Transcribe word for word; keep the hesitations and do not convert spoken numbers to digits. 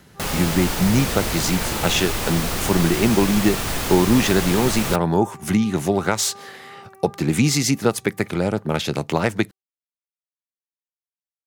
Je weet niet wat je ziet als je een Formule één bolide au rouge radio ziet naar omhoog vliegen vol gas. Op televisie ziet er dat spectaculair uit, maar als je dat live bekijkt,